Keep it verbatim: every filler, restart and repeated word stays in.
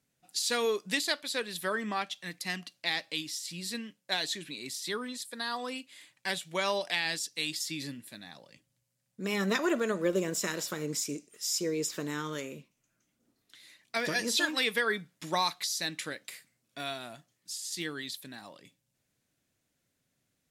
So this episode is very much an attempt at a season, uh, excuse me, a series finale, as well as a season finale. Man, that would have been a really unsatisfying se- series finale. I mean, it's certainly a very Brock-centric uh, series finale.